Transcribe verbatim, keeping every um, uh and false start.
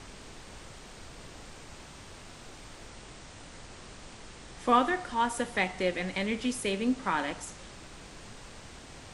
For other cost-effective and energy-saving products,